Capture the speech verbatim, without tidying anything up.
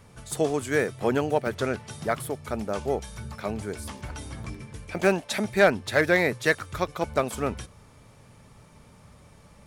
소호주의 번영과 발전을 약속한다고 강조했습니다. 한편 참패한 자유당의 잭 커컵 당수는